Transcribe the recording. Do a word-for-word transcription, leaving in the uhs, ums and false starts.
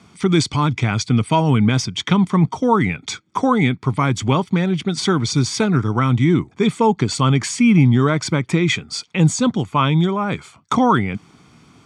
for this podcast and the following message come from Corient. Corient provides wealth management services centered around you. They focus on exceeding your expectations and simplifying your life. Corient